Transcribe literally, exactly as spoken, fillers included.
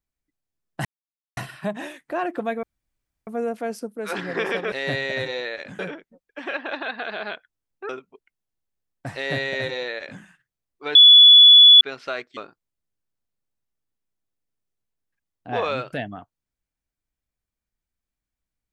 Cara, como é que vai fazer a festa surpresa sem ninguém saber? É... É... Vai pensar aqui, ó. É, um Pô, tema.